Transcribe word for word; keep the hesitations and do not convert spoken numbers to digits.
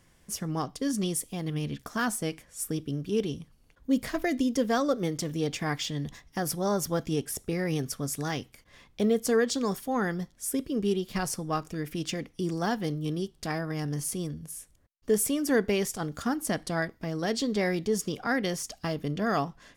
It's from Walt Disney's animated classic, Sleeping Beauty. We covered the development of the attraction as well as what the experience was like. In its original form, Sleeping Beauty Castle Walkthrough featured eleven unique diorama scenes. The scenes were based on concept art by legendary Disney artist Ivan Durrell,